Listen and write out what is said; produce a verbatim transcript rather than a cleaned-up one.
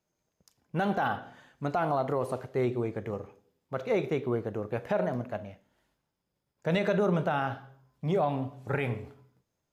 năng ta mình tăng là đồ sắc tê cái cái đồ bật cái tê cái cái đồ cái pher này mình cần nè cái này cái đồ mình ta như ông ring